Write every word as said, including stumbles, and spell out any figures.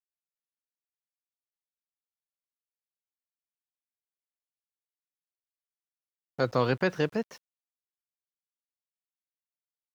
Attends, répète, répète?